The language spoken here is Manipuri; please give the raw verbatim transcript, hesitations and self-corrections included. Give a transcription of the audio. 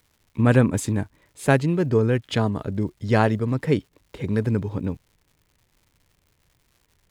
ꯃꯔꯝ ꯑꯁꯤꯅ, ꯁꯥꯖꯤꯟꯕ ꯗꯣꯂꯔ ꯆꯥꯝꯃ ꯑꯗꯨ ꯌꯥꯔꯤꯕꯃꯈꯩ ꯊꯦꯡꯅꯗꯅꯕ ꯍꯣꯠꯅꯧ꯫